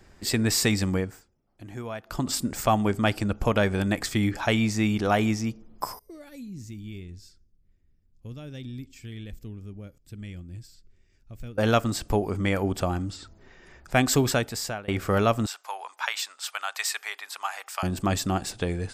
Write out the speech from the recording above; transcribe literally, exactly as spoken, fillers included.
It's in this season with, and who I had constant fun with making the pod over the next few hazy, lazy, crazy years. Although they literally left all of the work to me on this, I felt their love and support of me at all times. Thanks also to Sally for her love and support and patience when I disappeared into my headphones most nights to do this.